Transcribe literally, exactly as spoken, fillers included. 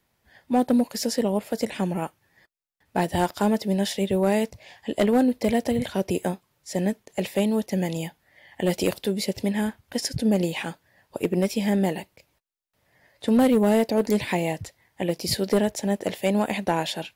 معظم قصص الغرفة الحمراء. بعدها قامت بنشر رواية الألوان الثلاثة للخطيئة سنة ألفين وثمانية التي اقتبست منها قصة مليحة وابنتها ملك، ثم رواية عد للحياة التي صدرت سنة ألفين وإحدى عشر